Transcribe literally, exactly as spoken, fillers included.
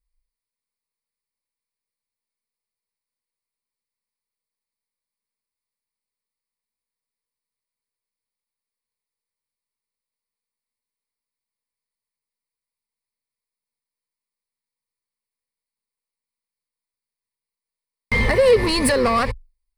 I think it means a lot.